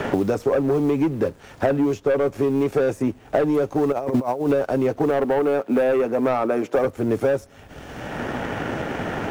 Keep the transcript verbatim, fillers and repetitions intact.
وده سؤال مهم جدا. هل يشترط في النفاس أن يكون أربعون أن يكون أربعون؟ لا يا جماعة، لا يشترط في النفاس